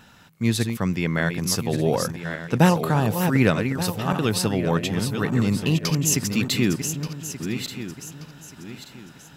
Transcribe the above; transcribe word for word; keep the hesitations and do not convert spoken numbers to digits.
Music from the American Civil War. The battle cry of freedom was a popular Civil War tune written in eighteen sixty-two.